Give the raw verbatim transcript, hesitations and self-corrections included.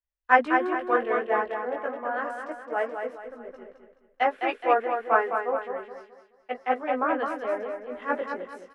I do not wonder that where the monastic life is permitted, every order finds votaries, and every monastery inhabitants.